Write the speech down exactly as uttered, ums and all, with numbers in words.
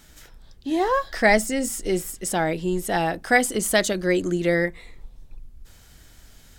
Yeah. Cress is, is sorry, he's, uh, Cress is such a great leader.